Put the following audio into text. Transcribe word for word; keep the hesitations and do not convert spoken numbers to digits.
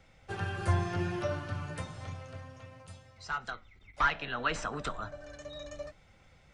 三侄拜見兩位首座啦。